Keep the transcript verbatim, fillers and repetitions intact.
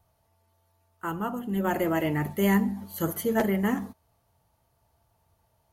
Hamabost neba-arrebaren artean, zortzigarrena